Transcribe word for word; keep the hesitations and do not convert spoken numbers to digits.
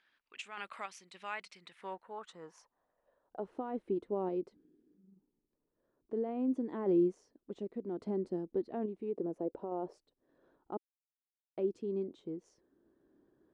which ran across and divided into four quarters, of five feet wide. The lanes and alleys, which I could not enter, but only viewed them as I passed, are eighteen inches.